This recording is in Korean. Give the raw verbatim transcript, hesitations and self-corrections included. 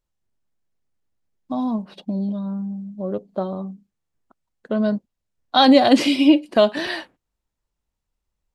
아, 정말 어렵다. 그러면 아니, 아니. 더